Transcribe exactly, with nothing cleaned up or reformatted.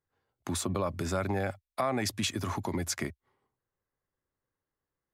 Působila bizarně a nejspíš i trochu komicky.